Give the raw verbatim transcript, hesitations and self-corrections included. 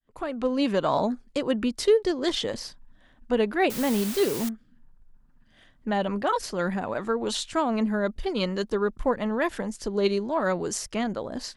quite believe it all. It would be too delicious, but a great many do. Madame Goesler, however, was strong in her opinion that the report in reference to Lady Laura was scandalous.